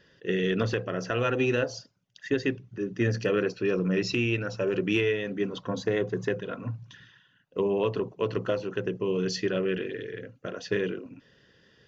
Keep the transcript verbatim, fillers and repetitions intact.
eh, no sé, para salvar vidas, sí o sí tienes que haber estudiado medicina, saber bien, bien los conceptos, etcétera, ¿no? O otro, otro caso que te puedo decir, a ver, eh, para hacer